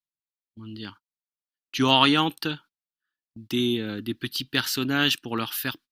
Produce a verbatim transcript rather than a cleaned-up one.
comment dire, tu orientes des, euh, des petits personnages pour leur faire